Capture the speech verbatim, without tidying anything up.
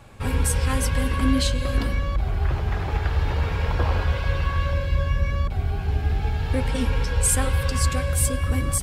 Sequence has been initiated. Repeat, self-destruct sequence